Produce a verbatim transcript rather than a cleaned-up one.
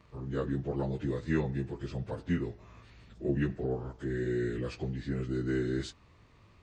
ya bien por la motivación, bien porque son partido, o bien porque las condiciones de, de